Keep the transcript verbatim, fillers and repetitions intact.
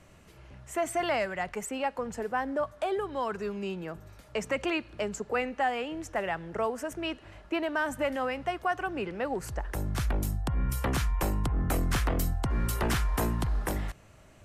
Se celebra que siga conservando el humor de un niño. Este clip en su cuenta de Instagram, Rose Smith, tiene más de noventa y cuatro mil me gusta.